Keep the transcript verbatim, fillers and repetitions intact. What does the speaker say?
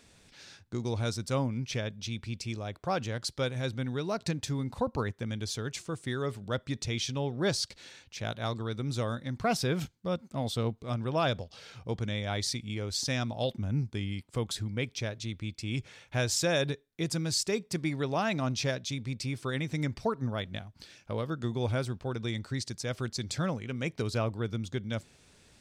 Google has its own ChatGPT-like projects, but has been reluctant to incorporate them into search for fear of reputational risk. Chat algorithms are impressive, but also unreliable. OpenAI C E O Sam Altman, the folks who make ChatGPT, has said it's a mistake to be relying on ChatGPT for anything important right now. However, Google has reportedly increased its efforts internally to make those algorithms good enough.